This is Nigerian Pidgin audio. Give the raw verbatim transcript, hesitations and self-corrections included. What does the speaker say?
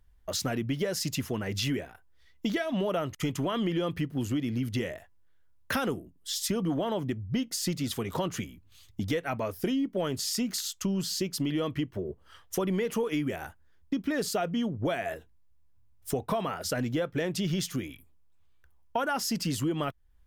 Lagos na the biggest city for Nigeria. E get more than twenty-one million people wey dey live there. Kano still be one of the big cities for the country. E get about three point six two six million people for the metro area. The place sabi well for commerce and e get plenty history. Other cities wey matter